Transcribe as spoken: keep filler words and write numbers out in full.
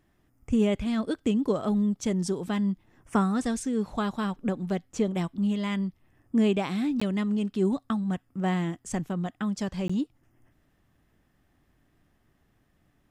Thì theo ước tính của ông Trần Dụ Văn, Phó giáo sư khoa khoa học động vật trường Đại học Nghi Lan, người đã nhiều năm nghiên cứu ong mật và sản phẩm mật ong cho thấy